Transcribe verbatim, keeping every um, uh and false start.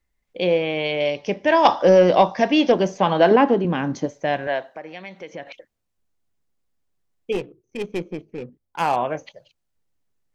eh, che però eh, ho capito che sono dal lato di Manchester, praticamente si accede. Sì, sì, sì, sì, sì, a ovest.